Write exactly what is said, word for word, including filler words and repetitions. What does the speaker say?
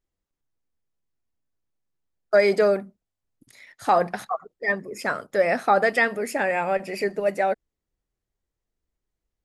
所以就好好的沾不上，对，好的沾不上，然后只是多交。